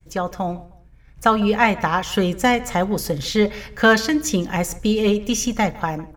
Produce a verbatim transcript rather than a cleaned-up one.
交通。遭遇爱达水灾财务损失，可申请 S B A 低息贷款。